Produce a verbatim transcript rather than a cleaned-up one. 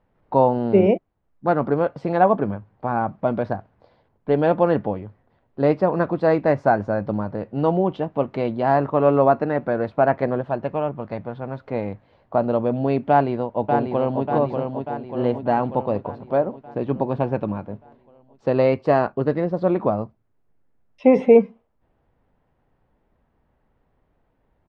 con, Sí, bueno, primero, sin el agua primero, para empezar. Primero pone el pollo. Le echas una cucharadita de salsa de tomate. No muchas, porque ya el color lo va a tener, pero es para que no le falte color, porque hay personas que cuando lo ven muy pálido o con un color muy coso, les da un poco de cosa. Pero se echa un poco de salsa de tomate. Se le echa, ¿usted tiene sazón licuado? sí, sí.